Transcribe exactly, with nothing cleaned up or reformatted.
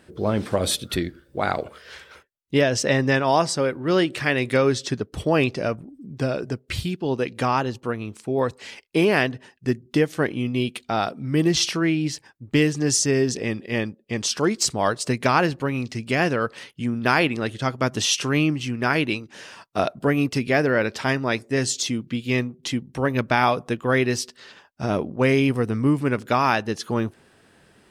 Blind prostitute. Wow. Yes, and then also it really kind of goes to the point of the the people that God is bringing forth and the different unique uh, ministries, businesses, and and and street smarts that God is bringing together, uniting. Like you talk about the streams uniting, uh, bringing together at a time like this to begin to bring about the greatest uh, wave or the movement of God that's going.